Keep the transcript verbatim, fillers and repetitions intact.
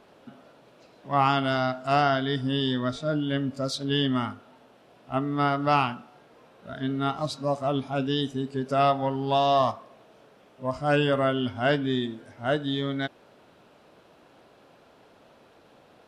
وعلى آله وسلم تسليما. أما بعد، فإن أصدق الحديث كتاب الله، وخير الهدي هدي